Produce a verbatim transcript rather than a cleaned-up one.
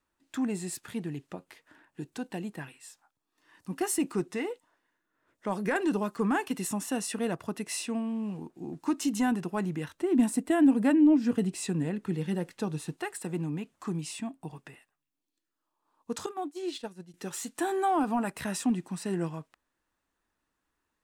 tous les esprits de l'époque, le totalitarisme. Donc à ses côtés, l'organe de droit commun qui était censé assurer la protection au quotidien des droits et libertés, eh bien, c'était un organe non juridictionnel que les rédacteurs de ce texte avaient nommé Commission européenne. Autrement dit, chers auditeurs, c'est un an avant la création du Conseil de l'Europe